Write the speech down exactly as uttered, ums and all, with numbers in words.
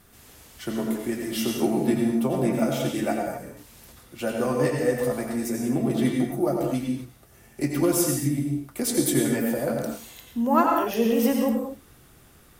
Je m'occupais des chevaux, des moutons, des vaches et des lapins. J'adorais être avec les animaux et j'ai beaucoup appris. Et toi, Sylvie, qu'est-ce que tu aimais faire? Moi, je lisais beaucoup.